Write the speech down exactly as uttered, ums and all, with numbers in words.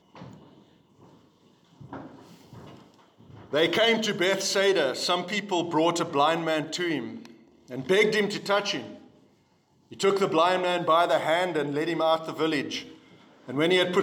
They came to Bethsaida. Some people brought a blind man to him and begged him to touch him. He took the blind man by the hand and led him out the village. And when he had put